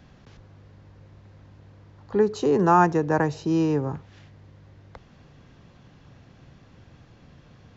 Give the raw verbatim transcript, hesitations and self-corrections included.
включи надя дорофеева